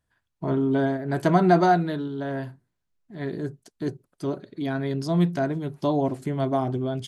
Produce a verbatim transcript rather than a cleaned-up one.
ولا نتمنى بقى ان ال... الت... الت... يعني نظام التعليم يتطور فيما بعد بقى ان